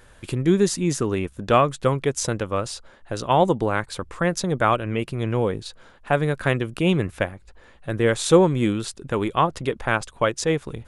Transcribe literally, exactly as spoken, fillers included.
We can do this easily if the dogs don't get scent of us, as all the blacks are prancing about and making a noise, having a kind of game in fact, and they are so amused that we ought to get past quite safely.